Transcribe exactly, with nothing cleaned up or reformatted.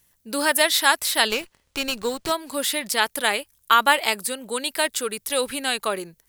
দুহাজার সাত সালে তিনি গৌতম ঘোষের যাত্রায় আবার একজন গণিকার চরিত্রে অভিনয় করেন।